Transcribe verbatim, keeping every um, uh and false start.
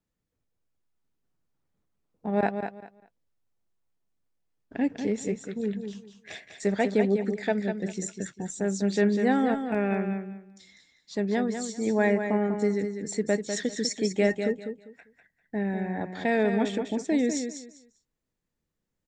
Ouais, ouais, ouais. OK, c'est cool. C'est vrai qu'il y a beaucoup de crèmes de pâtisserie française. Donc j'aime bien, hem, j'aime bien aussi, ouais, quand des ces pâtisseries, tout ce qui est gâteau. Heu, après, heu, moi, je te conseille aussi